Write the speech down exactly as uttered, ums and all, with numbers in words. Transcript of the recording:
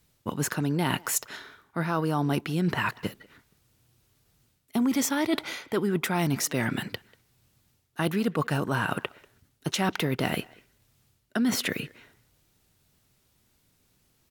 what was coming next, or how we all might be impacted. And we decided that we would try an experiment. I'd read a book out loud, a chapter a day, a mystery.